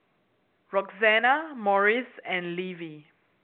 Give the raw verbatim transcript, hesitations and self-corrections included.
Roxana Morris and Levie